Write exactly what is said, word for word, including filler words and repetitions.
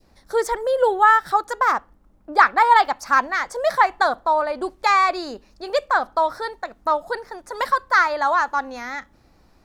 คือฉันไม่รู้ว่าเขาจะแบบอยากได้อะไรกับฉันน่ะฉันไม่เคยเติบโตเลยดูแกดิยังได้เติบโตขึ้นเติบโตขึ้นฉันไม่เข้าใจแล้วอ่ะตอนเนี้ย